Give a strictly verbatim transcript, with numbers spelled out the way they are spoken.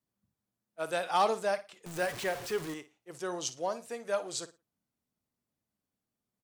Uh, that out of that, that captivity, if there was one thing that was a